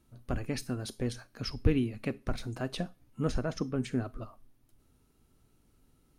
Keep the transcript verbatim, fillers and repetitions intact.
per aquesta despesa que superi aquest percentatge no serà subvencionable.